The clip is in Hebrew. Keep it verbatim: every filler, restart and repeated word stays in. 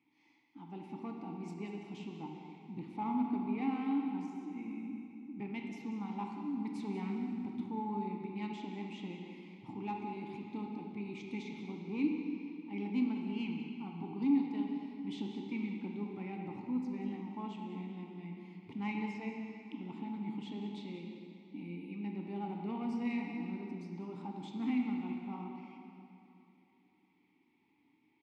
אבל לפחות המסגרת חשובה. בכפר המכבייה, אז באמת עשו מהלך מצוין, פתחו בניין שלם שחולק לכיתות על פי שתי שכבות גיל. הילדים מגיעים, הבוגרים יותר, משוטטים עם כדור ביד בחוץ, ואין להם ראש ואין להם פנאי לזה, ולכן אני חושבת שאם נדבר על הדור הזה, אני לא יודעת אם זה דור אחד או שניים, אבל כבר